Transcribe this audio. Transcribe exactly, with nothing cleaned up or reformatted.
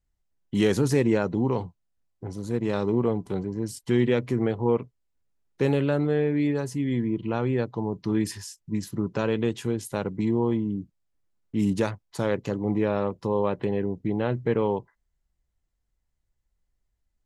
Y eso sería duro, eso sería duro. Entonces es- yo diría que es mejor tener las nueve vidas y vivir la vida como tú dices, disfrutar el hecho de estar vivo y, y ya, saber que algún día todo va a tener un final, pero